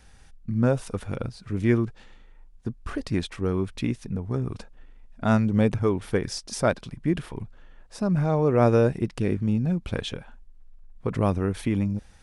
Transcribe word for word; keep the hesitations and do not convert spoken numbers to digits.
mirth of hers revealed the prettiest row of teeth in the world, and made the whole face decidedly beautiful. Somehow or other it gave me no pleasure, but rather a feeling